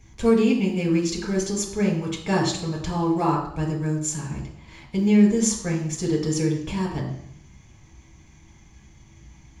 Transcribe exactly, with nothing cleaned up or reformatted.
Toward evening they reached a crystal spring which gushed from a tall rock by the roadside, and near this spring stood a deserted cabin.